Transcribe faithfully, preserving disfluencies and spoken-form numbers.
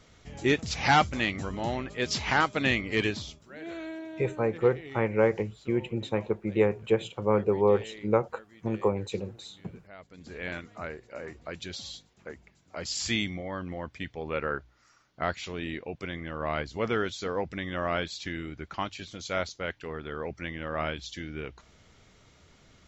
It's happening, Ramon. It's happening. It is spreading. If I could, I'd write a huge encyclopedia just about the words luck and coincidence. It happens, and I, I, I just like I see more and more people that are actually opening their eyes, whether it's they're opening their eyes to the consciousness aspect or they're opening their eyes to the